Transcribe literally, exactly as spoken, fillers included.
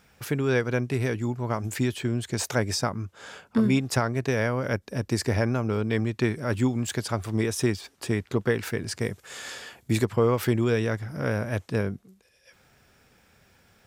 at finde ud af, hvordan det her juleprogram den fireogtyvende skal strikkes sammen. Og mm. min tanke, det er jo, at, at det skal handle om noget, nemlig det, at julen skal transformeres til et, til et globalt fællesskab. Vi skal prøve at finde ud af, at, at